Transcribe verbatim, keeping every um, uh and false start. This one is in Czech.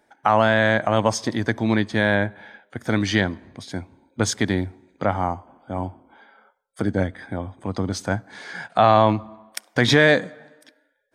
ale, ale vlastně i té komunitě, ve kterém žijem. Prostě Beskydy, Praha, jo, Frýdek, jo, podle toho, kde jste. Um, takže